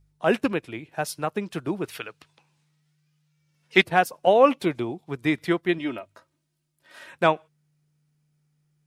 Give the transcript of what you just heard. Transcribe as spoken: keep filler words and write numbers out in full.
ultimately has nothing to do with Philip. It has all to do with the Ethiopian eunuch. Now,